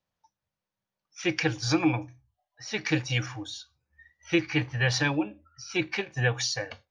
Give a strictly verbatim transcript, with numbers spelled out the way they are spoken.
Tikkelt tzemmeḍ, tikkelt yeffus, tikkelt d asawen, tikkelt d akessar.